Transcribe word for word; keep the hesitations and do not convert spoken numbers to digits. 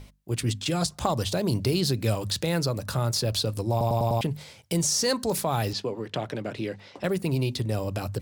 which was just published, I mean days ago, expands on the concepts of the law and simplifies what we're talking about here, everything you need to know about the